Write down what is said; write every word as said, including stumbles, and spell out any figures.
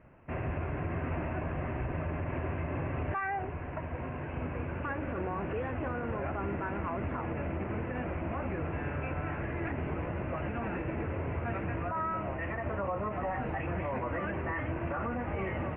穿什么？不要跳那么翻班，好吵。